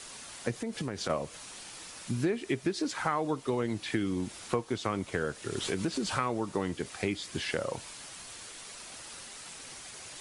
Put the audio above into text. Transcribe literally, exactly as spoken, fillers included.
I think to myself, this, if this is how we're going to focus on characters, if this is how we're going to pace the show,